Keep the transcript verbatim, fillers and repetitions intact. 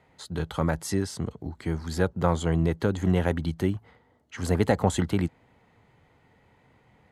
de traumatisme ou que vous êtes dans un état de vulnérabilité, je vous invite à consulter les